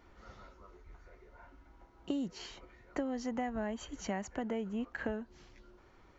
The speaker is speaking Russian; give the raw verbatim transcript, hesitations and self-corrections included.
ich тоже давай сейчас подойди к